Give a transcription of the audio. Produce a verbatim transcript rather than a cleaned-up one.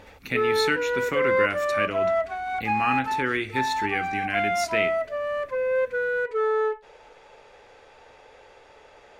Can you search the photograph titled A Monetary History of the United States?